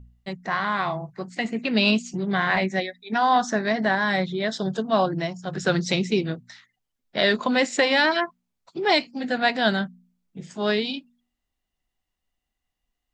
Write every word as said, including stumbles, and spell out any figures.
e tal, todos têm sentimentos e tudo mais. Aí eu fiquei, nossa, é verdade. E eu sou muito mole, né? Sou uma pessoa muito sensível. E aí eu comecei a comer comida vegana. E foi.